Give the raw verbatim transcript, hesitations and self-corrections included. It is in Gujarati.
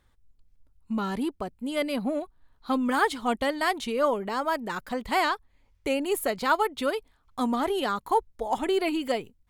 મારી પત્ની અને હું હમણાં જ હોટલના જે ઓરડામાં દાખલ થયા તેની સજાવટ જોઈ અમારી આંખો પહોળી રહી ગઈ.